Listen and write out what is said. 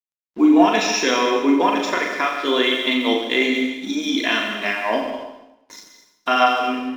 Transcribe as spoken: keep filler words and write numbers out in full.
we want to show, we want to try to calculate angle A E M now. Um,